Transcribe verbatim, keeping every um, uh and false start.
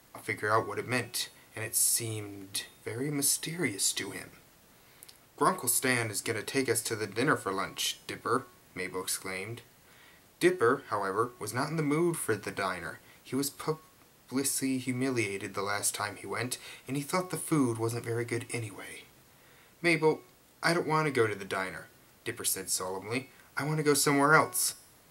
figure out what it meant, and it seemed very mysterious to him. "Grunkle Stan is going to take us to the dinner for lunch, Dipper," Mabel exclaimed. Dipper, however, was not in the mood for the diner. He was publicly humiliated the last time he went, and he thought the food wasn't very good anyway. "Mabel, I don't want to go to the diner," Dipper said solemnly. "I want to go somewhere else."